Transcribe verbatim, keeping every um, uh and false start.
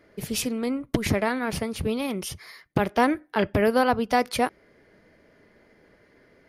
difícilment pujaran els anys vinents, per tant, el preu de l'habitatge